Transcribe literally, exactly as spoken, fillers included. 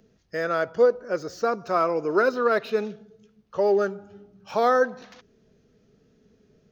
And I put as a subtitle, The Resurrection, colon, hard